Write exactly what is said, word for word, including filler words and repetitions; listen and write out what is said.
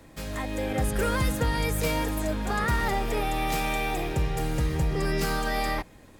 А ты раскрой свое сердце, поверь.